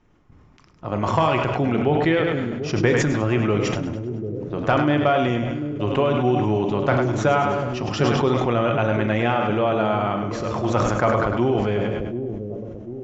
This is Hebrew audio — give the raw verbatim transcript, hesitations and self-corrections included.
אבל מחר היא תקום לבוקר שבעצם דברים לא ישתנו. זה אותם בעלים, זה אותו אד וודוורד, זה אותה קבוצה שחושבת קודם כל על המניה ולא על אחוז החזקה בכדור ו...